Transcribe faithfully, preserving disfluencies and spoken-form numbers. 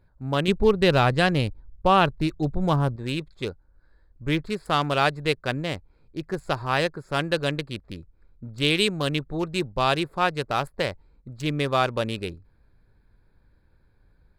मणिपुर दे राजा ने भारती उपमहाद्वीप च ब्रिटिश सामराज दे कन्नै इक सहायक संढ-गंढ कीती, जेह्‌ड़ी मणिपुर दी बाह्‌री फ्हाजत आस्तै जिम्मेवार बनी गेई।